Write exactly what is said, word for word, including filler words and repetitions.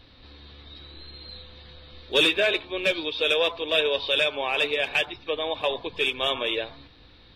ولذلك النبي صلوات الله وسلامه عليه أحاديث بدن waxa uu ku tilmaamaya